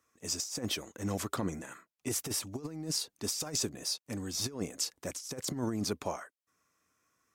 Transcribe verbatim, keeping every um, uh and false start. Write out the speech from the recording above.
is essential in overcoming them. It's this willingness, decisiveness, and resilience that sets Marines apart.